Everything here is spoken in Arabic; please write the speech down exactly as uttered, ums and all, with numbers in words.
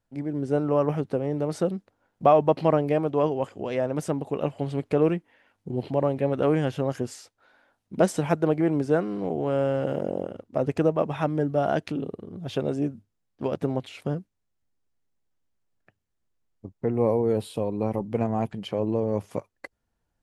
اجيب الميزان اللي هو الواحد وتمانين ده مثلا، بقعد بتمرن جامد و... و... يعني مثلا باكل ألف وخمسمية كالوري وبتمرن جامد قوي عشان اخس. بس لحد ما اجيب الميزان، وبعد كده بقى بحمل بقى اكل عشان ازيد وقت الماتش، فاهم؟ طب حلو قوي يا اسطى، والله ربنا معاك ان شاء الله ويوفقك.